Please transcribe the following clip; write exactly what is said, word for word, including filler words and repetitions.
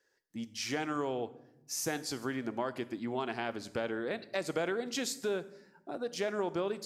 the general sense of reading the market that you want to have as better and as a better and just the uh, the general ability